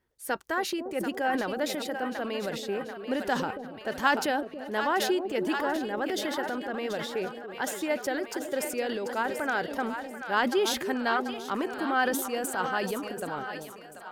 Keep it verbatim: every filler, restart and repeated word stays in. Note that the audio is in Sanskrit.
सप्ताशीत्यधिक नवदशशतं तमे वर्षे मृतः तथा च नवाशीत्यधिक नवदशशतं तमे वर्षे अस्य चलच्चित्रस्य लोकार्पणार्थं राजेश खन्ना अमित कुमारस्य साहाय्यं कृतवान्।